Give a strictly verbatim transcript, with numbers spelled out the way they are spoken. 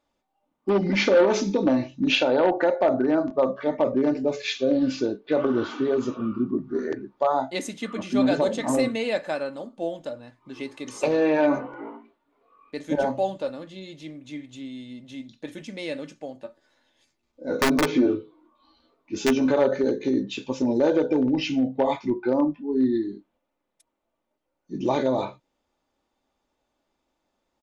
O Michael é assim também. Michael quer pra dentro, quer pra dentro da assistência, quebra a defesa com o drible dele, pá. Esse tipo de jogador tinha que ser meia, cara, não ponta, né? Do jeito que ele sabe. É. Perfil é. de ponta, não de, de, de, de, de. Perfil de meia, não de ponta. É, eu também prefiro. Que seja um cara que, que tipo assim, leve até o último quarto do campo e. e larga lá.